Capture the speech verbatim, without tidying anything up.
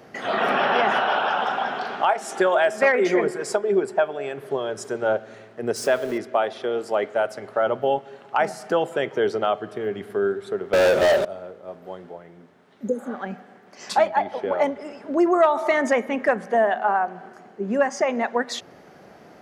Yeah. I still, as somebody who was, as somebody who was heavily influenced in the in the seventies by shows like That's Incredible, I still think there's an opportunity for sort of a, a, a boing boing. Definitely. T V I, I, show. And we were all fans, I think, of the, um, the U S A Network's